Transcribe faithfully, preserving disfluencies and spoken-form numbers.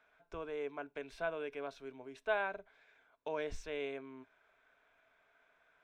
de mal pensado de que va a subir Movistar, o ese